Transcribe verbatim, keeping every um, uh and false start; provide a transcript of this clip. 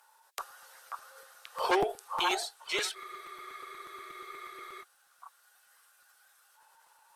Who is this